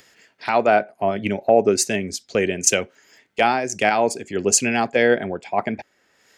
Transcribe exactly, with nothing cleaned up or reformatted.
how that, uh, you know, all those things played in. So guys, gals, if you're listening out there and we're talking